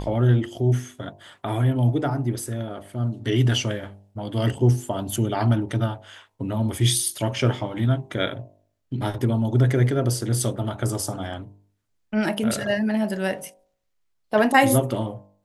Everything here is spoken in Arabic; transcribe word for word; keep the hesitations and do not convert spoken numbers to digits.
حوار الخوف أو هي موجودة عندي، بس هي فاهم بعيدة شوية، موضوع الخوف عن سوق العمل وكده، وإن هو مفيش ستراكشر حوالينك. آه، هتبقى موجودة كده كده، بس لسه قدامها كذا سنة يعني. أمم، اكيد مش قلقان منها دلوقتي. طب انت عايز بالظبط اه.